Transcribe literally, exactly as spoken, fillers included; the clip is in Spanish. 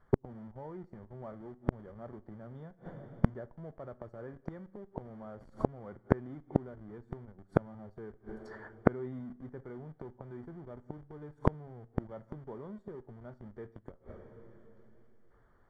como un hobby, sino como algo, como ya una rutina mía. Y ya como para pasar el tiempo, como más, como ver películas y eso me gusta más hacer. Pero y, y te pregunto, cuando dices jugar fútbol, ¿es como jugar fútbol once o como una sintética?